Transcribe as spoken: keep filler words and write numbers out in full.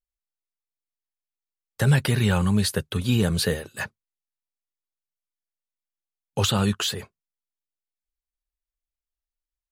Tämä kirja on omistettu J M C:lle. Osa yksi.